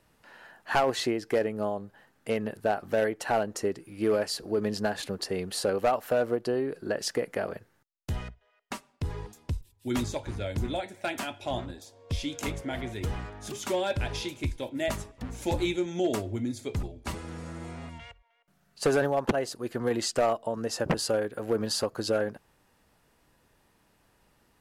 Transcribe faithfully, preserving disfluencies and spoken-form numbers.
how she is getting on in that very talented U S women's national team. So without further ado, let's get going. Women's Soccer Zone would like to thank our partners, She Kicks magazine. Subscribe at she kicks dot net for even more women's football. So there's only one place that we can really start on this episode of Women's Soccer Zone.